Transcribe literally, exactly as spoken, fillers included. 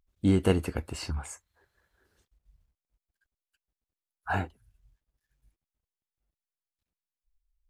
言えたりとかってします。はい。